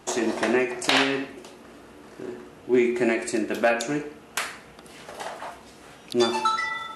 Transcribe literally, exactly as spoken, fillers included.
Connected. We connecting the battery. Now